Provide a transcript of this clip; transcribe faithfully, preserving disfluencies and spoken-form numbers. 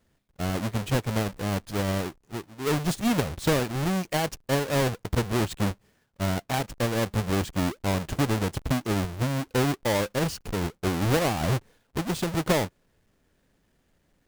Uh, you can check him out at, uh, just email, sorry, Lee at L L Pogorski, uh, at L L Pogorski on Twitter. That's P A V O R S K O Y. Or just simply call him.